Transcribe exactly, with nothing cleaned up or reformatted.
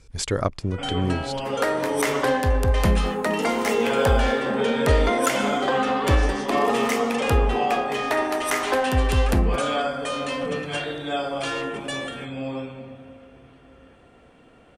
Mister Upton looked amused.